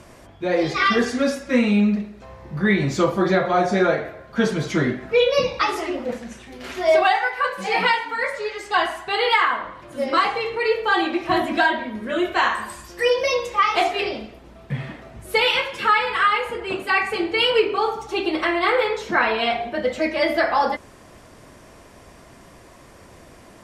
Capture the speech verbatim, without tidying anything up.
that is Christmas themed green. So for example, I'd say like Christmas tree. Green ice cream Christmas tree. So whatever comes to your head first, you just gotta spit it out. So this might be pretty funny because you gotta be really fast. Screaming ice cream. Say if Ty and I said the exact same thing, we both take an M and M and try it. But the trick is they're all different.